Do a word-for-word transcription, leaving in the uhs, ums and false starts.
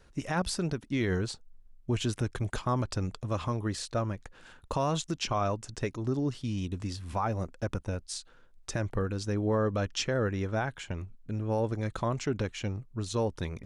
The absence of ears, which is the concomitant of a hungry stomach, caused the child to take little heed of these violent epithets, tempered as they were by charity of action, involving a contradiction resulting